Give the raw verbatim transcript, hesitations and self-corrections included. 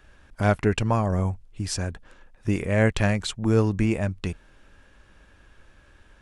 "After tomorrow," he said, "the air tanks will be empty."